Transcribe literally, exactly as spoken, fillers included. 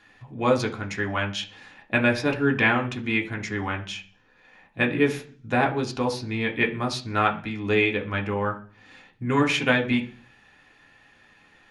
was a country wench, and I set her down to be a country wench. And if that was Dulcinea, it must not be laid at my door, nor should I be